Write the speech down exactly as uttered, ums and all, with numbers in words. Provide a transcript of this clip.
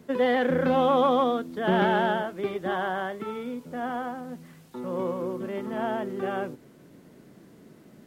derrocha Vidalita sobre la laguna.